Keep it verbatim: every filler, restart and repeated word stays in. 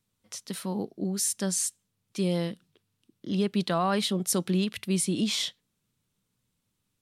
davon aus, dass die Liebe da ist und so bleibt, wie sie ist.